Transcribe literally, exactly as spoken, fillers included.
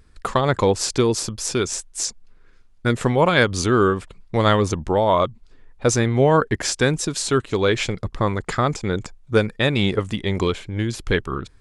chronicle still subsists, and from what I observed when I was abroad, has a more extensive circulation upon the continent than any of the English newspapers.